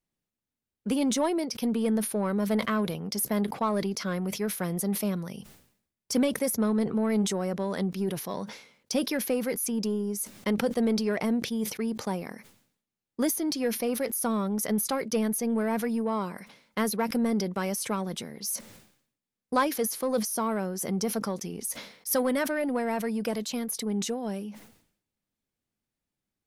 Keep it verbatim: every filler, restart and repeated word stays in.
The enjoyment can be in the form of an outing to spend quality time with your friends and family. To make this moment more enjoyable and beautiful, take your favorite C Ds and put them into your M P three player. Listen to your favorite songs and start dancing wherever you are, as recommended by astrologers. Life is full of sorrows and difficulties, so whenever and wherever you get a chance to enjoy,